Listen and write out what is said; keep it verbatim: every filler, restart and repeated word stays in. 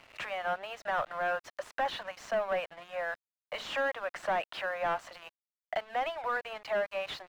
pedestrian on these mountain roads, especially so late in the year, is sure to excite curiosity, and many worthy interrogations